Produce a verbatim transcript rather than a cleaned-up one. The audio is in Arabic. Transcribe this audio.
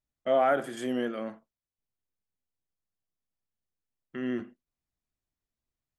اه عارف الجيميل اه. امم.